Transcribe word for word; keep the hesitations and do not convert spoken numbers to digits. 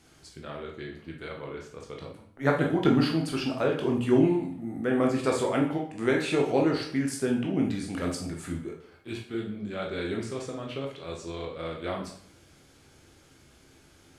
das Finale gegen die Werwolf, das war top. Ihr habt eine gute Mischung zwischen alt und jung. Wenn man sich das so anguckt, welche Rolle spielst denn du in diesem ganzen Gefüge? Ich bin ja der Jüngste aus der Mannschaft, also äh, wir haben uns